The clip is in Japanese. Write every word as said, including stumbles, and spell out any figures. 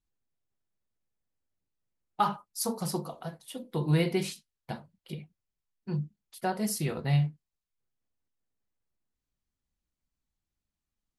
あ、そっかそっか。あ、ちょっと上でしたっけ？うん。北ですよね。